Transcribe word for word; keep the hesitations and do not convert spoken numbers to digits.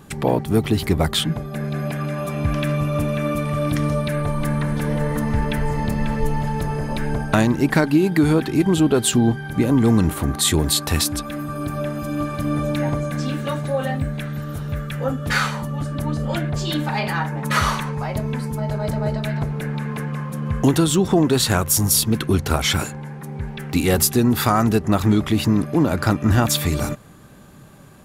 Sport wirklich gewachsen? Ein E K G gehört ebenso dazu wie ein Lungenfunktionstest. Ganz tief Luft holen und pusten, pusten und tief einatmen. Weiter pusten, weiter, weiter, weiter, weiter. Untersuchung des Herzens mit Ultraschall. Die Ärztin fahndet nach möglichen unerkannten Herzfehlern.